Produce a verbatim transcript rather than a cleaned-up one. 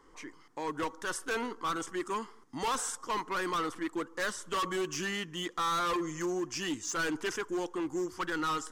Three. Our drug testing, Madam Speaker, must comply, Madam Speaker, with S W G D R U G, Scientific Working Group for the Analysis